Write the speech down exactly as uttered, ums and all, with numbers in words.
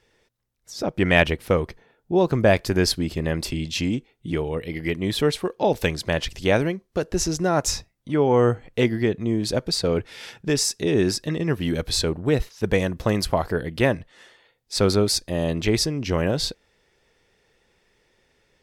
Sup, you magic folk. Welcome back to This Week in M T G, your aggregate news source for all things Magic the Gathering, but this is not your aggregate news episode. This is an interview episode with the band Planeswalker again. Sozos and Jason join us.